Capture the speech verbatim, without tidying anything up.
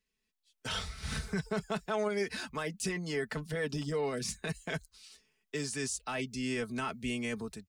I want to, my tenure compared to yours is this idea of not being able to